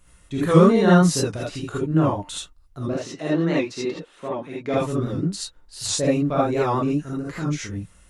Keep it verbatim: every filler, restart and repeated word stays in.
Dukonian answered that he could not, unless it emanated from a government sustained by the army and the country.